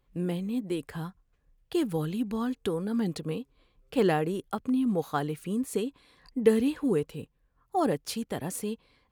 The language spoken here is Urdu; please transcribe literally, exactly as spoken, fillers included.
میں نے دیکھا کہ والی بال ٹورنامنٹ میں کھلاڑی اپنے مخالفین سے ڈرے ہوئے تھے اور اچھی طرح سے